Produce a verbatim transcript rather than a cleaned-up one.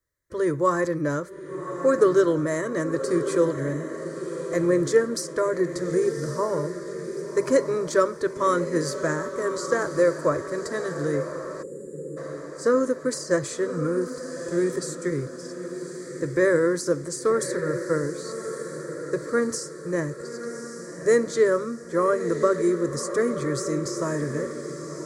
wide enough for the little man and the two children, and when Jim started to leave the hall, the kitten jumped upon his back and sat there quite contentedly. So the procession moved through the streets, the bearers of the sorcerer first, the prince next, then Jim drawing the buggy with the strangers inside of it,